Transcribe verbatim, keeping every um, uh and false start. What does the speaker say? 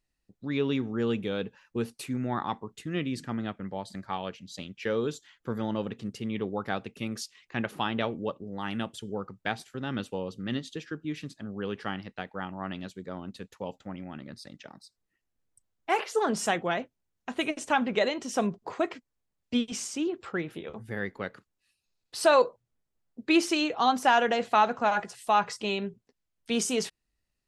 really, really good, with two more opportunities coming up in Boston College and Saint Joe's for Villanova to continue to work out the kinks, kind of find out what lineups work best for them, as well as minutes distributions, and really try and hit that ground running as we go into twelve twenty-one against Saint John's. Excellent segue. I think it's time to get into some quick B C preview. Very quick. So B C on Saturday, five o'clock. It's a Fox game. B C is